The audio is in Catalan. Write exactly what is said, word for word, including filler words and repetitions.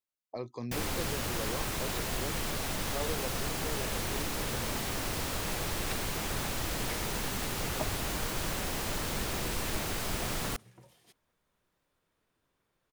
El conducte regulador pot excloure la punta de la punta de